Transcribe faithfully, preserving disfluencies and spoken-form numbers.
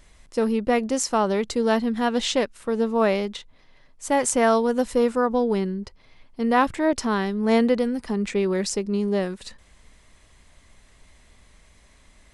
So he begged his father to let him have a ship for the voyage, set sail with a favourable wind, and after a time landed in the country where Signy lived.